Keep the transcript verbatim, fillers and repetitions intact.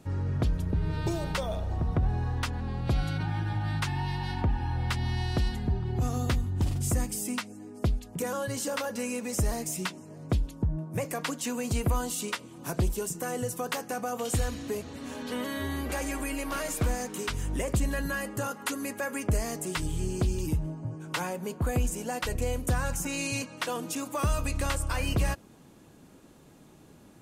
Sexy, girl, this your body, you be sexy. Make I put you in Givenchy. I bet your stylist forgot about Ozempic. Mmm, girl, you really my specky. Late in the night, talk to me very dirty. Ride me crazy like a game taxi. Don't you worry, cause I got